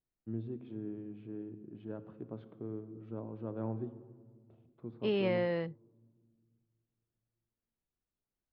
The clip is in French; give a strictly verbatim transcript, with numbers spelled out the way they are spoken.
Musique, j'ai, j'ai, j'ai appris parce que genre, j'avais envie, tout Et simplement. euh,